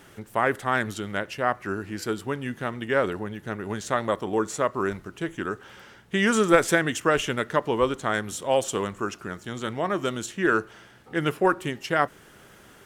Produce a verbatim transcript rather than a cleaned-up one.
And five times in that chapter, he says, when you come together, when you come together, when he's talking about the Lord's Supper in particular. He uses that same expression a couple of other times also in First Corinthians, and one of them is here in the fourteenth chapter.